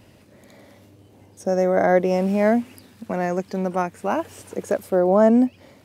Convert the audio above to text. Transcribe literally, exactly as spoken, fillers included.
So they were already in here when I looked in the box last, except for one